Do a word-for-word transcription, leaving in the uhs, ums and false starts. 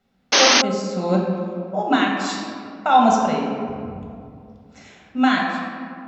Professor, o Mate. Palmas para ele. Mate,